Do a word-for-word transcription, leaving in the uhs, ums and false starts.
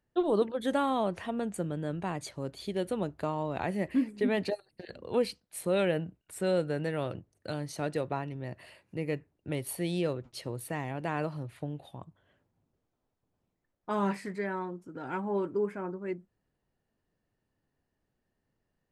这我都不知道他们怎么能把球踢得这么高哎，而且这边真的是为什所有人所有的那种嗯、呃小酒吧里面，那个每次一有球赛，然后大家都很疯狂。啊，是这样子的，然后路上都会